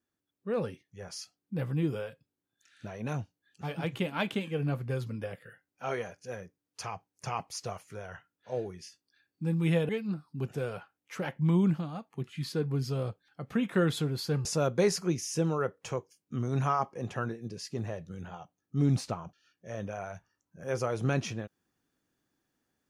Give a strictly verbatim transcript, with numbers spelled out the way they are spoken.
Really? Yes. Never knew that. Now you know. I, I can't. I can't get enough of Desmond Decker. Oh yeah, uh, top top stuff there. Always. And then we had written with the track Moon Hop, which you said was a, a precursor to Sim. So basically, Symarip took Moon Hop and turned it into Skinhead Moon Hop, Moon Stomp. And uh, as I was mentioning,